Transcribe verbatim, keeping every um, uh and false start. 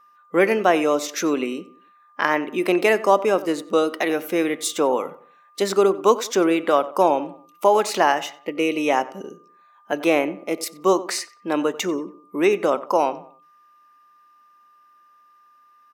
written by yours truly, and you can get a copy of this book at your favorite store. Just go to bookstory.com forward slash the Daily Apple. Again, it's books number two read dot com